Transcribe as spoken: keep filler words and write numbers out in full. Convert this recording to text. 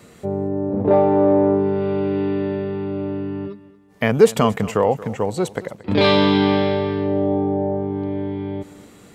And this tone control controls this pickup.